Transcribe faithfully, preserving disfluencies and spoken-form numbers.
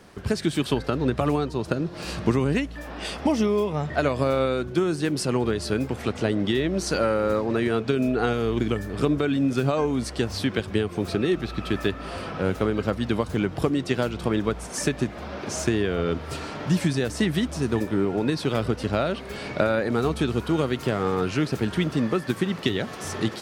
Presque sur son stand, on n'est pas loin de son stand. Bonjour Eric. Bonjour. Alors, euh, deuxième salon de Essen pour Flatline Games. Euh, on a eu un, dun, un Rumble in the House qui a super bien fonctionné, puisque tu étais euh, quand même ravi de voir que le premier tirage de trois mille boîtes s'est euh, diffusé assez vite. Et donc, euh, on est sur un retirage. Euh, et maintenant, tu es de retour avec un jeu qui s'appelle Twin Tin Boss de Philippe Kayarts et qui